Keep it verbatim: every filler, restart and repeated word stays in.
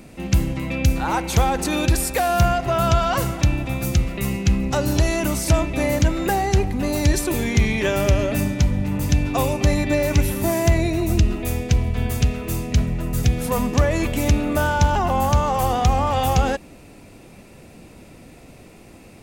I try to discover a little something to make me sweeter. Oh baby, refrain from breaking my